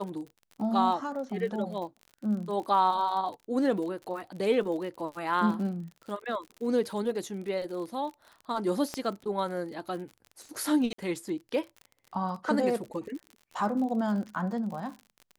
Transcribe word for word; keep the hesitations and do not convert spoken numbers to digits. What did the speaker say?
정도. 어, 그러니까 하루 예를 정도? 들어서 응, 너가 오늘 먹을 거야, 내일 먹을 응, 거야. 응. 그러면 오늘 저녁에 준비해둬서 한 여섯 시간 동안은 약간 숙성이 될 수 있게 아, 하는 게 그게 좋거든. 바로 먹으면 안 되는 거야?